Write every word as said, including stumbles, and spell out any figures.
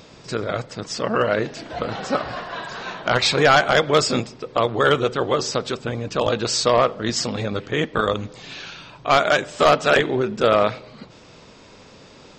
to that. That's all right. But uh, actually, I, I wasn't aware that there was such a thing until I just saw it recently in the paper. And I, I thought I would... Uh,